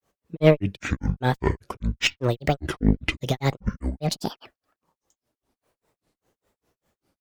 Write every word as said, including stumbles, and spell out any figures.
Mary, Martha, and Lady Brink to the garden.